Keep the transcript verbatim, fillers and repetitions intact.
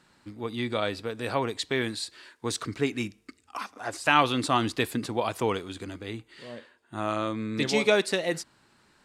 what you guys, but the whole experience was completely a thousand times different to what I thought it was going to be. Right. Um, Did you go to Ed?